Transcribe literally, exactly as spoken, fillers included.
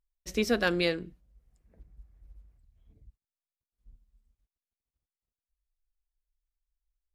Mestizo también.